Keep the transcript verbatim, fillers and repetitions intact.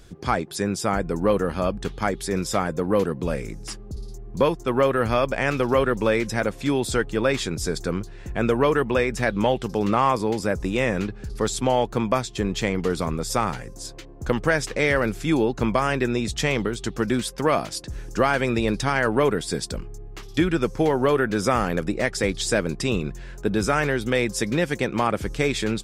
pipes inside the rotor hub to pipes inside the rotor blades. Both the rotor hub and the rotor blades had a fuel circulation system, and the rotor blades had multiple nozzles at the end for small combustion chambers on the sides. Compressed air and fuel combined in these chambers to produce thrust, driving the entire rotor system. Due to the poor rotor design of the X H seventeen, the designers made significant modifications